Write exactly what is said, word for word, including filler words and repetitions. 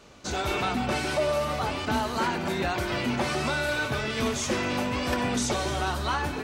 Chama o mata lábia, mamãe Oxum chora lábia.